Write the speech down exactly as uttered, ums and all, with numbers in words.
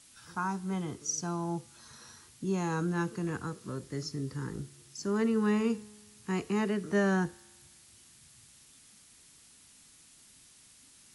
five minutes. So yeah, I'm not gonna upload this in time. So anyway, I added the